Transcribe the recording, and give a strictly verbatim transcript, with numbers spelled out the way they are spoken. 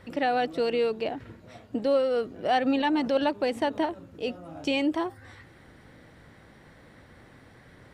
बिखरा हुआ चोरी हो गया। दो अर्मिला में दो लाख पैसा था, एक चेन था।